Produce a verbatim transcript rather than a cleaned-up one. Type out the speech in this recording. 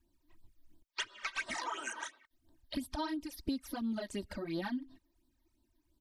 It's time to speak some native Korean.